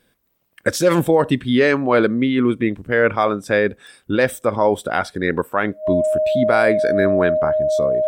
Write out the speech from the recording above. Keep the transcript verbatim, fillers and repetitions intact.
At seven forty p.m, while a meal was being prepared, Hollinshead left the house to ask a neighbour Frank Booth for tea bags and then went back inside.